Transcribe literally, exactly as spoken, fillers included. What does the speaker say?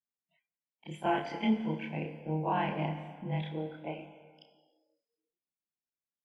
decide to infiltrate the Y S network base.